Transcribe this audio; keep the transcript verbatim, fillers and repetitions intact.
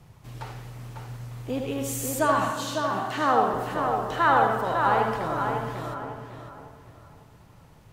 It is such a powerful, powerful icon.